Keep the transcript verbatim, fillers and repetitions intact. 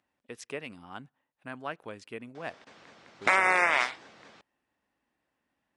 It's getting on, and I'm likewise getting wet.